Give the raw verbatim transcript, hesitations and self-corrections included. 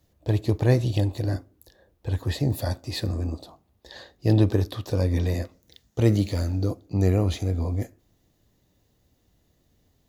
perché io predichi anche là. Per questo infatti sono venuto. Io ando per tutta la Galilea, predicando nelle loro sinagoghe